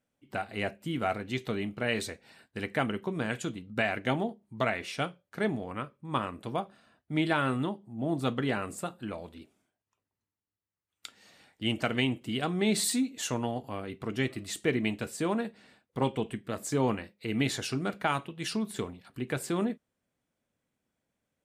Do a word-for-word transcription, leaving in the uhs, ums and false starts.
È attiva al registro delle imprese delle Camere di Commercio di Bergamo, Brescia, Cremona, Mantova, Milano, Monza, Brianza, Lodi. Gli interventi ammessi sono eh, i progetti di sperimentazione, prototipazione e messa sul mercato di soluzioni, applicazioni